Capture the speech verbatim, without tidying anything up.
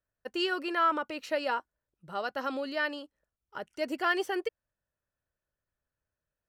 प्रतियोगिनाम् अपेक्षया भवतः मूल्यानि अत्यधिकानि सन्ति।